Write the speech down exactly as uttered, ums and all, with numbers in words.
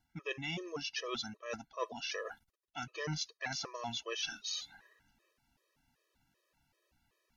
The name was chosen by the publisher, against Asimov's wishes.